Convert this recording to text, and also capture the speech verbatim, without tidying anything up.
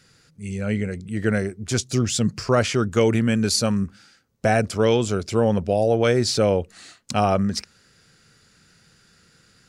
You know, you're gonna you're gonna just through some pressure goad him into some bad throws or throwing the ball away. So um, it's